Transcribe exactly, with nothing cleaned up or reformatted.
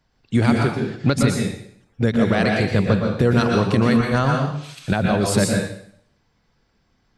You have, you have to, to, I'm not saying like eradicate them, but they're not working right now. And I've always said,